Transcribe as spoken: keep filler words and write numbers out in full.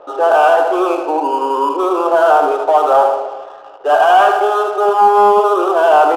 سآتيكم منها بخبر سآتيكم منها